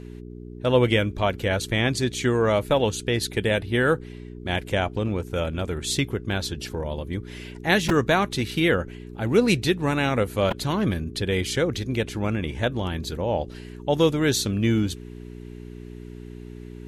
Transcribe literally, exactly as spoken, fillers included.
Hello again, podcast fans. It's your uh, fellow space cadet here, Matt Kaplan, with uh, another secret message for all of you. As you're about to hear, I really did run out of uh, time in today's show. Didn't get to run any headlines at all, although there is some news